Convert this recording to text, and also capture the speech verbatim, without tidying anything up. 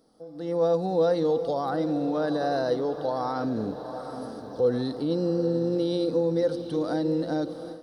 وهو يطعم ولا يطعم قل إني أمرت أن أكون